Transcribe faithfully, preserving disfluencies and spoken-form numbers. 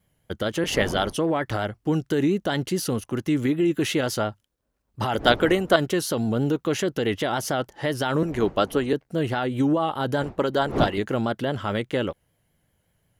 भारताच्या शेजारचो वाठार पूण तरीय तांची संस्कृती वेगळी कशी आसा? भारताकडेन तांचे संबंद कशे तरेचे आसात हें जाणून घेवपाचो यत्न ह्या युवा आदान प्रदान कार्यक्रमांतल्यान हांवें केलो.